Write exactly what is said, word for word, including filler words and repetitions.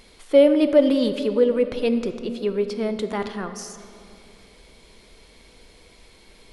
Firmly believe you will repent it if you return to that house.